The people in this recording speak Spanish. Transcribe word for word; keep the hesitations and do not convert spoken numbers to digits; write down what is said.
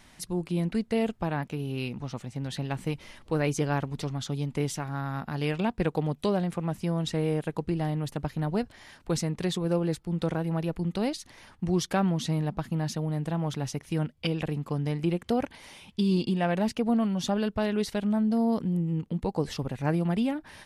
Facebook y en Twitter para que, pues ofreciendo ese enlace, podáis llegar muchos más oyentes a, a leerla, pero como toda la información se recopila en nuestra página web, pues en doble u doble u doble u punto radio maría punto es buscamos en la página según entramos la sección El Rincón del Director y, y la verdad es que bueno, nos habla el padre Luis Fernando mmm, un poco sobre Radio María,